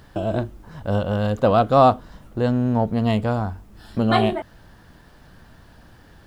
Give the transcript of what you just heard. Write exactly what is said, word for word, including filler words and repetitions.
เออเออเออแต่ว่าก็เรื่องงบยังไงก็มึงไง